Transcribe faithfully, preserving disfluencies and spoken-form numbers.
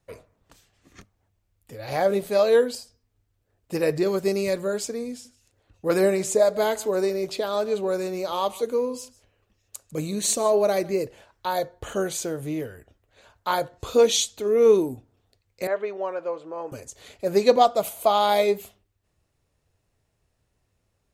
Did I have any failures? Did I deal with any adversities? Were there any setbacks? Were there any challenges? Were there any obstacles? But you saw what I did. I persevered. I pushed through every one of those moments. And think about the five